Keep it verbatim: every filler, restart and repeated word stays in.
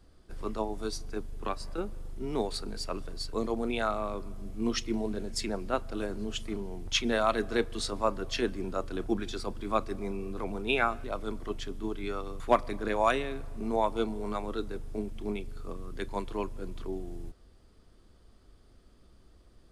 Vă dau o veste proastă, nu o să ne salveze. În România nu știm unde ne ținem datele, nu știm cine are dreptul să vadă ce din datele publice sau private din România. Avem proceduri foarte greoaie, nu avem un amărât de punct unic de control pentru